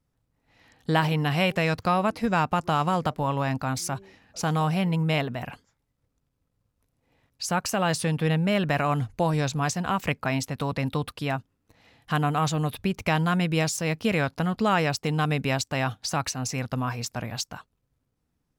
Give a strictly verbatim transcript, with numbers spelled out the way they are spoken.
Lähinnä heitä, jotka ovat hyvää pataa valtapuolueen kanssa, sanoo Henning Melber. Saksalaissyntyinen Melber on Pohjoismaisen Afrikka-instituutin tutkija. Hän on asunut pitkään Namibiassa ja kirjoittanut laajasti Namibiasta ja Saksan siirtomaahistoriasta.